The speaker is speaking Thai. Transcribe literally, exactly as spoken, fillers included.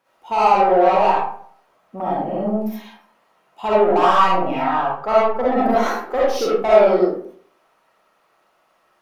พอรู้ว่าแบบเหมือนพออยู่บ้านเนี้ยก็ก็มันก็ก็คิดไป